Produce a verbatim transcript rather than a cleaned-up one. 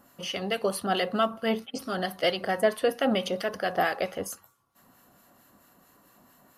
შემდეგ ოსმალებმა ბღერთის მონასტერი გაძარცვეს და მეჩეთად გადააკეთეს.